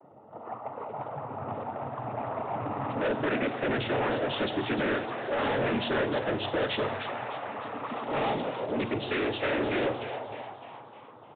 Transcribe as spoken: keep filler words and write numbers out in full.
That pretty good finish there, it's just because they're all inside, nothing special. Um, you can see it's hands here.